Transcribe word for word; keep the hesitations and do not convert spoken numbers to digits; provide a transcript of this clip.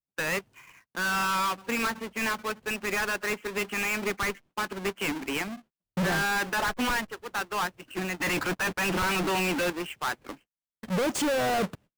Uh, prima sesiune a fost în perioada treisprezece noiembrie - patru decembrie, da. uh, dar acum a început a doua sesiune de recrutări pentru anul două mii douăzeci și patru. Deci,